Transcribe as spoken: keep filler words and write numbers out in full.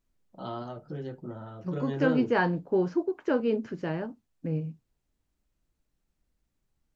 아, 그러셨구나. 그러면은 적극적이지 않고 소극적인 투자요? 네.